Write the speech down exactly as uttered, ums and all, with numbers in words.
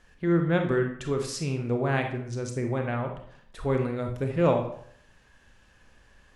He remembered to have seen the wagons as they went out, toiling up the hill.